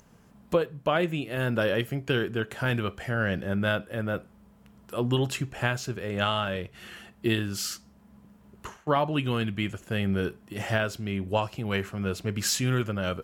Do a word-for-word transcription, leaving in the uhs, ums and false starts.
But by the end, I, I think they're they're kind of apparent, and that and that a little too passive A I is probably going to be the thing that has me walking away from this maybe sooner than I